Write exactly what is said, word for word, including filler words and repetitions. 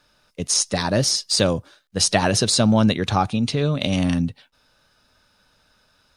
It's status. So the status of someone that you're talking to, and